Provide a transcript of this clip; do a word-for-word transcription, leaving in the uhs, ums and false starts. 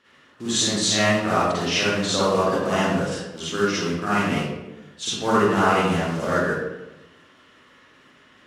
who since handcuffed has shown himself up at Lambeth as virtually primate, supported Nottingham with ardor.